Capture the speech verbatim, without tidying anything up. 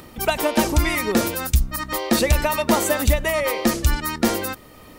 E pra cantar comigo, chega cá meu parceiro G D.